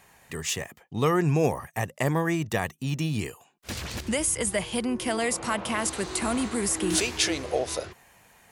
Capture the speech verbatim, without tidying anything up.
Learn more at emory dot e d u. This is the Hidden Killers podcast with Tony Bruschi, featuring author